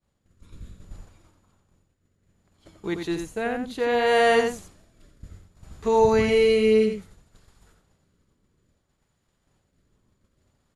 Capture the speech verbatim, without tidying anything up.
which is Sanchez, Pui,